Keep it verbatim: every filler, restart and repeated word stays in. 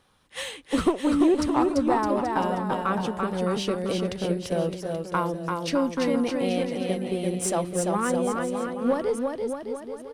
When you talk about um, entrepreneurship in terms of um, children and them being self-reliant, what is what is what is